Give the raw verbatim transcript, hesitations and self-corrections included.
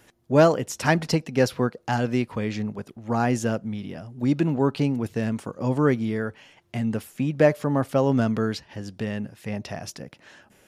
Well, it's time to take the guesswork out of the equation with Rise Up Media. We've been working with them for over a year, and the feedback from our fellow members has been fantastic.